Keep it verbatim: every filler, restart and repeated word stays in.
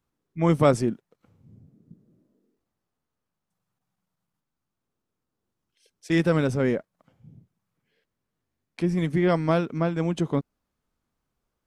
Muy fácil. Sí, esta me la sabía. ¿Qué significa mal, mal de muchos con...